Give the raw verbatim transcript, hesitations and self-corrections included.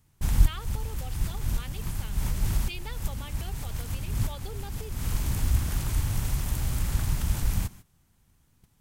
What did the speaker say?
ତା ପର ବର୍ଷ ମାନେକ୍‌ଶାଙ୍କୁ ସେନା କମାଣ୍ଡର ପଦବୀରେ ପଦୋନ୍ନତି